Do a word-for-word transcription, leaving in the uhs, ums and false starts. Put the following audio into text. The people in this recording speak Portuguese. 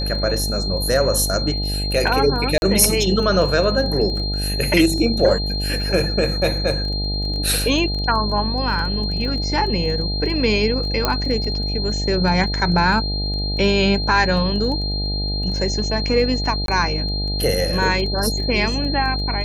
que aparece nas novelas, sabe? Que, que, uhum, que eu quero sei. me sentir numa novela da Globo. É isso que importa. Então, vamos lá. No Rio de Janeiro. Primeiro, eu acredito que você vai acabar é, parando. Não sei se você vai querer visitar a praia. Quero. Mas nós sim. temos a praia